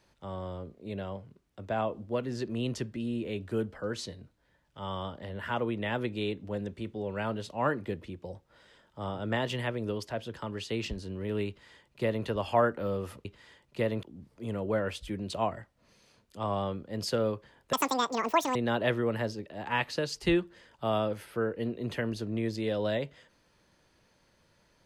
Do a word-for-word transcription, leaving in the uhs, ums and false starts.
um, you know, about what does it mean to be a good person, uh, and how do we navigate when the people around us aren't good people. Uh, imagine having those types of conversations and really getting to the heart of getting, you know, where our students are. Um, and so that's something that, you know, unfortunately not everyone has access to, uh, for in, in terms of News E L A.